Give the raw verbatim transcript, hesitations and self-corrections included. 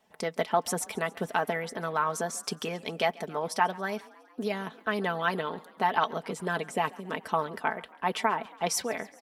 that helps us connect with others and allows us to give and get the most out of life, yeah, I know, I know. That outlook is not exactly my calling card. I try, I swear.